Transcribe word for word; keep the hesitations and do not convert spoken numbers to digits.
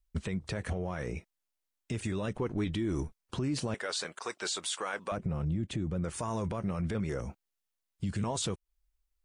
Think Tech Hawaii. If you like what we do, please like us and click the subscribe button on YouTube and the follow button on Vimeo. You can also